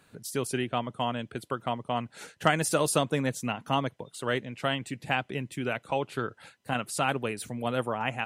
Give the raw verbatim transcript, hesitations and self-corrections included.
at Steel City Comic Con and Pittsburgh Comic Con, trying to sell something that's not comic books, right? And trying to tap into that culture kind of sideways from whatever I have